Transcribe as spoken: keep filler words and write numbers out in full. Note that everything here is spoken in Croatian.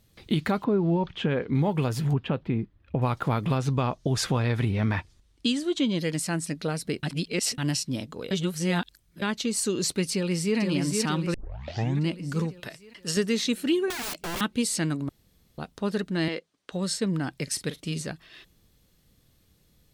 I kako je uopće mogla zvučati ovakva glazba u svoje vrijeme? Izvođenje renesansne glazbe a nas njeguje. Rači su specijalizirani ansambli, ne grupe. Za dešifriranje napisanog potrebna je posebna ekspertiza.